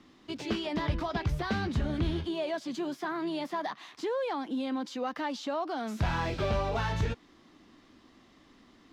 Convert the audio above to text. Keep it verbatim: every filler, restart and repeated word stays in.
いち家なり子だくさん、じゅうに家よしじゅうさん家さだ、じゅうよん家持ち若い将軍、最後はじゅう